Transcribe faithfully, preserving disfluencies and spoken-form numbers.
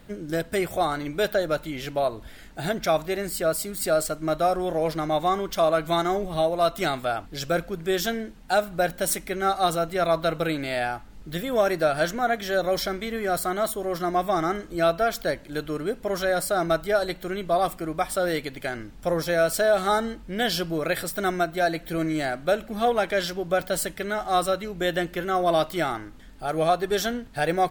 لپی خوانین به تایبەتی جبال هەن چاودێرین سیاسی و سیاستمەدار و ڕۆژنامەوان و چالاکوانە و هاوڵاتیان و ژبەر کوتبێژن ئەف بەرتەسکردنا ئازادیە ڕادەربڕینەیە. دوی واریدا هەژمارێک ji ڕەوشەنبیر و یاساناس و ڕۆژنامەوانان یادداشتێک لە دووربێ پرۆژە یاسا مەدیا ئەلکترۆنی بەڵاو کرد و بەحسا وەیەکی دکەن. پرۆژە یاسایە هان نە ji بۆ ڕێخستنە مەدیا ئەلکترۆنیە بەلکو هەوڵەکە ji بۆ بەرتەسکردنا ئازادی و بێدەنگکردنا وڵاتیان. هەروەها دەبێژن هەرێما